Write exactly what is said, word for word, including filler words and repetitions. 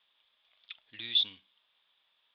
Lysen